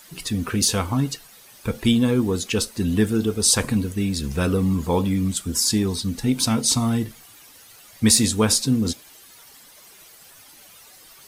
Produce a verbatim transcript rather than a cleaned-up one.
to increase her height. Peppino was just delivered of a second of these vellum volumes with seals and tapes outside. Missus Weston was